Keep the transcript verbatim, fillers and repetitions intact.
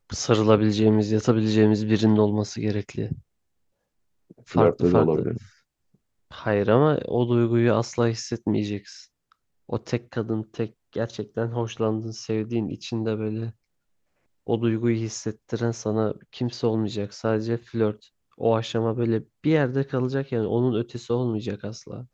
Sarılabileceğimiz, yatabileceğimiz birinin olması gerekli. Farklı Flörtte de farklı. olabilir. Hayır ama o duyguyu asla hissetmeyeceksin. O tek kadın, tek gerçekten hoşlandığın, sevdiğin içinde böyle o duyguyu hissettiren sana kimse olmayacak. Sadece flört. O aşama böyle bir yerde kalacak yani onun ötesi olmayacak asla.